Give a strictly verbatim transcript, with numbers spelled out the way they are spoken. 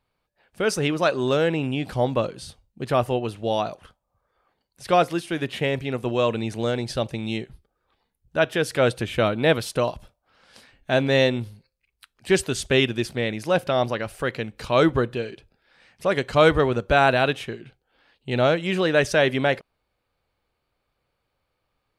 Firstly, he was like learning new combos, which I thought was wild. This guy's literally the champion of the world and he's learning something new. That just goes to show, never stop. And then just the speed of this man. His left arm's like a freaking cobra, dude. It's like a cobra with a bad attitude. You know, usually they say if you make